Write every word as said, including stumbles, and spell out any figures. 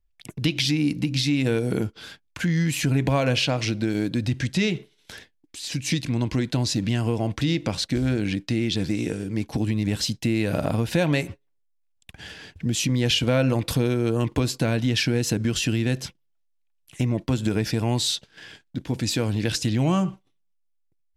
dès que j'ai, dès que j'ai euh, plus eu sur les bras la charge de, de député, tout de suite, mon emploi du temps s'est bien re-rempli parce que j'étais, j'avais euh, mes cours d'université à, à refaire, mais je me suis mis à cheval entre un poste à l'I H E S à Bures-sur-Yvette et mon poste de référence de professeur à l'Université Lyon un.